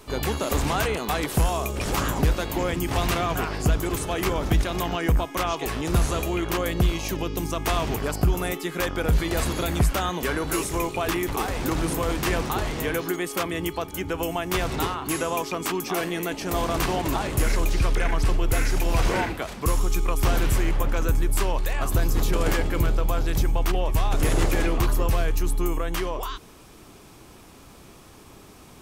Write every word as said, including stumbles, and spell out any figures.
Как будто розмарин, айфа. Мне такое не по нраву. Заберу свое, ведь оно мое по праву. Не назову игрой, я не ищу в этом забаву. Я сплю на этих рэперах, и я с утра не встану. Я люблю свою палитру, люблю свою детку. Я люблю весь вам, я не подкидывал монетку. Не давал шанс случаю, не начинал рандомно. Я шел тихо прямо, чтобы дальше было громко. Бро хочет прославиться и показать лицо. Останься человеком, это важнее, чем бабло. Я не верю в их слова, я чувствую вранье.